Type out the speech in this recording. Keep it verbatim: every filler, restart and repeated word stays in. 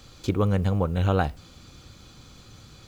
คิดว่าเงินทั้งหมดนั้นเท่าไหร่